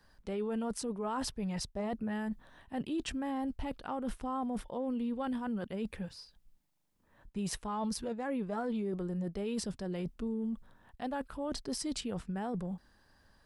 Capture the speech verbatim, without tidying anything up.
They were not so grasping as Batman, and each man pegged out a farm of only one hundred acres. These farms were very valuable in the days of the late boom, and are called the City of Melbourne.